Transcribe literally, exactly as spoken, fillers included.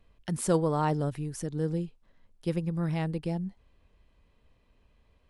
"And so will I love you," said Lily, giving him her hand again.